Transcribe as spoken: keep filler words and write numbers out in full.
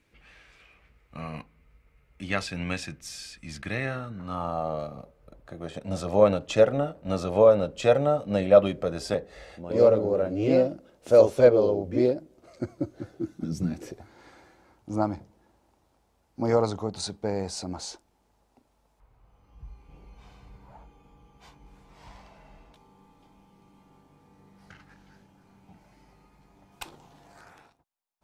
а, ясен месец изгрея на... как беше? На завоена черна, на завоена черна, на хиляда и петдесет. Майора го рания, фелфебела убие. Знаете. Знаме. Майора, за който се пее, съм аз.